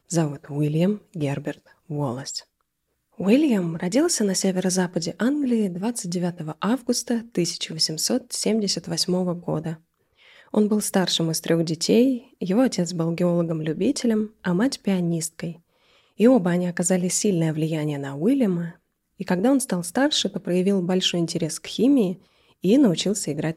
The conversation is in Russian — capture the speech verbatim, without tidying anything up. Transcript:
зовут Уильям Герберт Уоллес. Уильям родился на северо-западе Англии двадцать девятого августа тысяча восемьсот семьдесят восьмого года. Он был старшим из трех детей, его отец был геологом-любителем, а мать — пианисткой. И оба они оказали сильное влияние на Уильяма, и когда он стал старше, то проявил большой интерес к химии и научился играть